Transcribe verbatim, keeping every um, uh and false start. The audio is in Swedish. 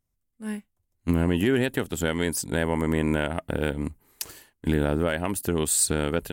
Nej. Nej, men djur heter ju ofta så. Jag minns när jag var med min, äh, min lilla dvärghamster hos äh, veterinären.